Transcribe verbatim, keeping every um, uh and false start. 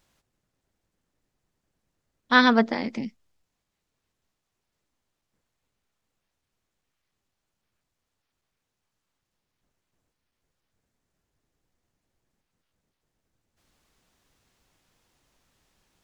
हाँ हाँ, बताए थे।